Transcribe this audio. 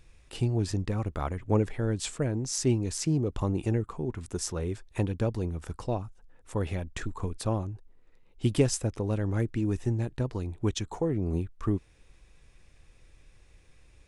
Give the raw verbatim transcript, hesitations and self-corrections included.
King was in doubt about it. One of Herod's friends, seeing a seam upon the inner coat of the slave, and a doubling of the cloth, for he had two coats on, he guessed that the letter might be within that doubling, which accordingly proved